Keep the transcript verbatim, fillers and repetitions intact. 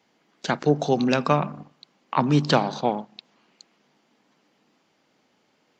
จับผู้คุมแล้วก็เอามีดจ่อคอ